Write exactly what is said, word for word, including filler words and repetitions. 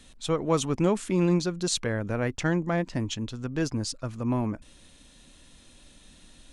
So it was with no feelings of despair that I turned my attention to the business of the moment.